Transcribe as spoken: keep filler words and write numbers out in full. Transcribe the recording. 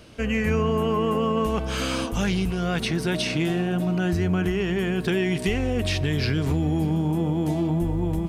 А иначе зачем на земле той вечной живу?